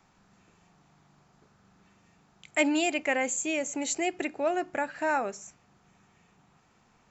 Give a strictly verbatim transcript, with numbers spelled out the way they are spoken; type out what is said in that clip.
америка россия смешные приколы про хаос